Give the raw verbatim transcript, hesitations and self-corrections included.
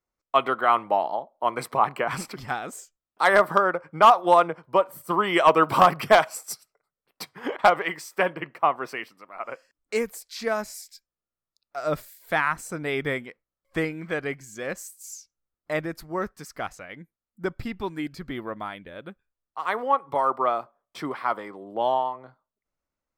Underground Mall on this podcast. Yes. I have heard not one, but three other podcasts have extended conversations about it. It's just a fascinating thing that exists, and it's worth discussing. The people need to be reminded. I want Barbara to have a long,